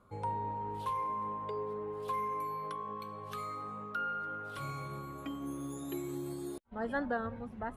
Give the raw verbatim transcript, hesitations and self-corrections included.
Nós andamos bastante.